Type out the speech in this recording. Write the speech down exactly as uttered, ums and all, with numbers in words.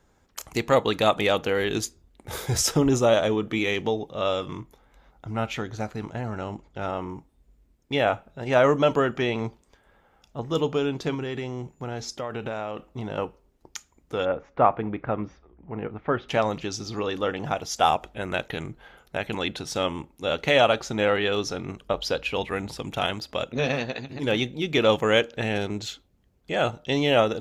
they probably got me out there as, as soon as I, I would be able. Um, I'm not sure exactly. I don't know. Um, yeah, yeah. I remember it being a little bit intimidating when I started out. You know, the stopping becomes one of the first challenges is really learning how to stop, and that can that can lead to some uh, chaotic scenarios and upset children sometimes. But you know, you you get over it, and yeah, and you know,